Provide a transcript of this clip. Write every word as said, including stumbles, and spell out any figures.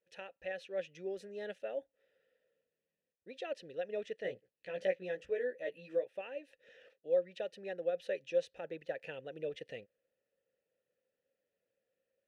top pass rush duos in the N F L? Reach out to me. Let me know what you think. Contact me on Twitter at e wrote five or reach out to me on the website just pod baby dot com. Let me know what you think.